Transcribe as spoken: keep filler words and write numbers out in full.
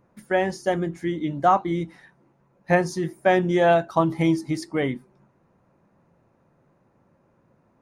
Friends Cemetery in Darby, Pennsylvania contains his grave.